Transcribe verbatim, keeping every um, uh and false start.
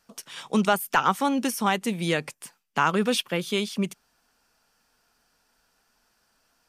und was davon bis heute wirkt. Darüber spreche ich mit